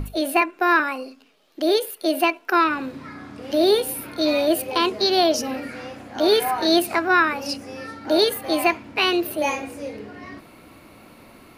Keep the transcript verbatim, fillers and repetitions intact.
is a ball. This is a comb. This is an eraser. This is a watch. This is a pencil.